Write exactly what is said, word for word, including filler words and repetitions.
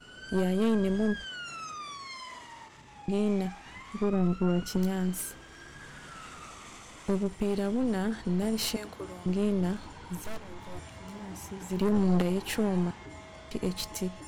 yayaine mu gina burungu kinyansi obupiira buna narishenkuru ngina zarungu kinyansi ziri munda y'ekyoma ekiti